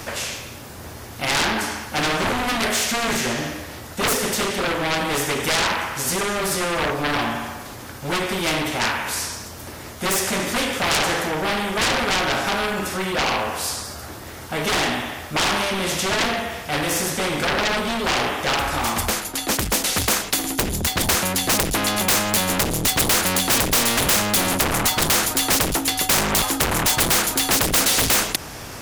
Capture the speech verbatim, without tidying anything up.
And an aluminum extrusion, this particular one is the gap zero zero one with the end caps. This complete project will run you right around one hundred three dollars. Again, my name is Jed, and this has been Go L E D Light dot com.